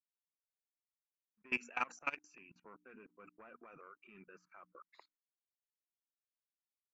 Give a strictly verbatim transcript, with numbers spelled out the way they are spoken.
These outside seats were fitted with wet weather canvas covers.